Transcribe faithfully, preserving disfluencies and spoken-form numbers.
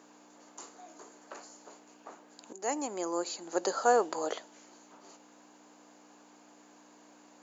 даня милохин выдыхаю боль